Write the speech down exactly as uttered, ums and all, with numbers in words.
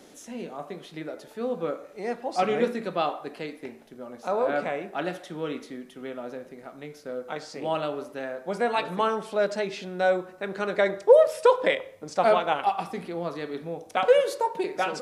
Say, I think we should leave that to Phil, but yeah, possibly. I knew nothing about the Kate thing, to be honest. Oh, okay. Um, I left too early to, to realise anything happening, so I see. While I was there... Was there like nothing. Mild flirtation, though? Them kind of going, oh, stop it, and stuff um, like that? I, I think it was, yeah, but it was more, that, please stop it. That's